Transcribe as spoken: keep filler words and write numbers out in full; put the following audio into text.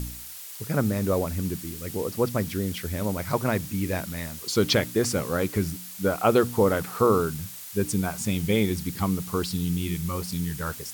what kind of man do I want him to be? Like, what's, what's my dreams for him? I'm like, how can I be that man? So check this out, right? Because the other quote I've heard that's in that same vein is become the person you needed most in your darkest